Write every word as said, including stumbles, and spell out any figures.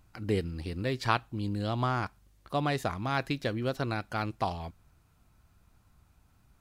เด่นเห็นได้ชัดมีเนื้อมากก็ไม่สามารถที่จะวิวัฒนาการต่อ